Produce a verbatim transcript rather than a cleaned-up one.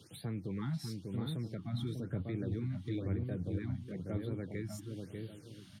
Sant Tomàs, no som capaços de capir la llum i la veritat de Déu per causa d'aquest